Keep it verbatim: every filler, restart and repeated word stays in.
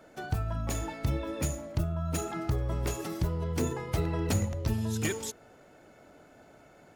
Skips.